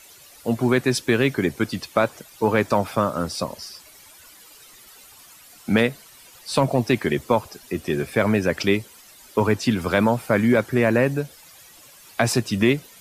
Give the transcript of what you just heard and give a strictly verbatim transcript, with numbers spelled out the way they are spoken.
On pouvait espérer que les petites pattes auraient enfin un sens. Mais, sans compter que les portes étaient fermées à clé, aurait-il vraiment fallu appeler à l'aide? À cette idée,